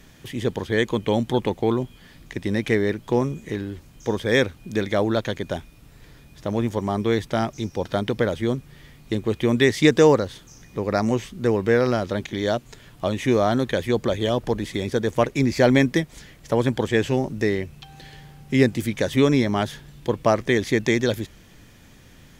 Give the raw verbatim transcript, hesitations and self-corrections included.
Y se procede con todo un protocolo que tiene que ver con el proceder del Gaula Caquetá. Estamos informando de esta importante operación y en cuestión de siete horas logramos devolver a la tranquilidad a un ciudadano que ha sido plagiado por disidencias de FARC. Inicialmente estamos en proceso de identificación y demás por parte del siete I de la Fiscalía.